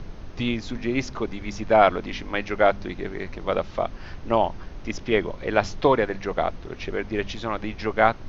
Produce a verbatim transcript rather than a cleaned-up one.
ti suggerisco di visitarlo, dici ma i giocattoli che, che vado a fare? No, ti spiego, è la storia del giocattolo, cioè per dire ci sono dei giocattoli